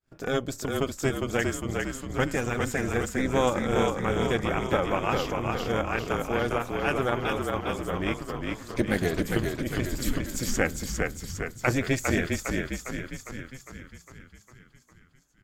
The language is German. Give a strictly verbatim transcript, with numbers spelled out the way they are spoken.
Äh, bis zum vierzehnten sechsten Könnte ja sein, dass der Gesetzgeber äh, mal wieder die Ampel überrascht und äh, einen Tag vorher sagt, also wir haben also, wir haben also überlegt, gib mir Geld, gib mir Geld, ich krieg die fünfzig Cent, also ich krieg sie, ich krieg sie, ich krieg sie, ich krieg sie.